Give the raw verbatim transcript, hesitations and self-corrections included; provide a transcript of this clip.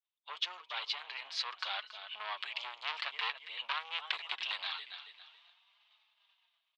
ᱟᱡᱟᱨᱵᱟᱭᱡᱟᱱ ᱨᱮᱱ ᱥᱚᱨᱠᱟᱨ ᱱᱚᱣᱟ ᱵᱷᱤᱰᱤᱭᱳ ᱧᱮᱞ ᱠᱟᱛᱮ ᱵᱟᱝ ᱮ ᱛᱤᱨᱯᱤᱛ ᱞᱮᱱᱟ।